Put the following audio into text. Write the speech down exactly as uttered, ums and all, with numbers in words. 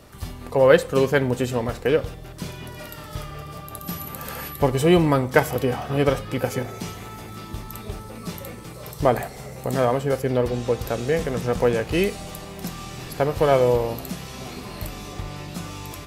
Como veis, producen muchísimo más que yo. Porque soy un mancazo, tío. No hay otra explicación. Vale, pues nada, vamos a ir haciendo algún bot también que nos apoye aquí. Está mejorado...